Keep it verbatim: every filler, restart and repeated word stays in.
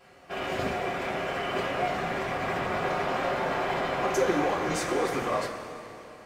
I'll tell you what, he scores the vast